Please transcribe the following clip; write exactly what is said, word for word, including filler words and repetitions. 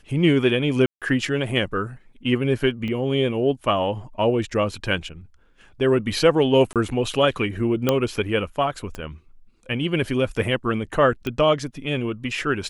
He knew that any living creature in a hamper, even if it be only an old fowl, always draws attention. There would be several loafers most likely who would notice that he had a fox with him, and even if he left the hamper in the cart, the dogs at the inn would be sure to